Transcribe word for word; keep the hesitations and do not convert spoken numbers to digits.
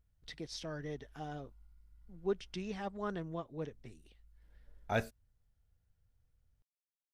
to get started, uh, would do you have one, and what would it be? I